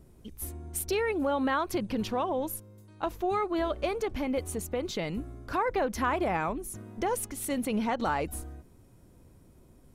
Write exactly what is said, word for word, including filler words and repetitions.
steering wheel mounted controls, a four-wheel independent suspension, cargo tie-downs, dusk sensing headlights,